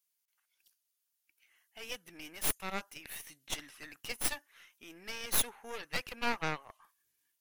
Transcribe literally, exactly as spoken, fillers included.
Administratif teǧǧel telket, yenna-as ukur dak neɣ aɣ.